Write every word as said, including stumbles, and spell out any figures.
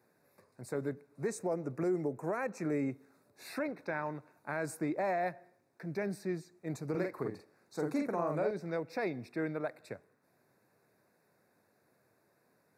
And so the, this one, the balloon, will gradually shrink down as the air condenses into the liquid. So keep an eye on those, and they'll change during the lecture.